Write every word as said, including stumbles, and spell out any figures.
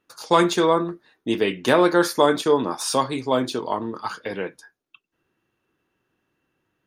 chláintiúil ann, ní bheidh geilleagar sláintiúil ná sochaí chláintiúil ann ach oiread.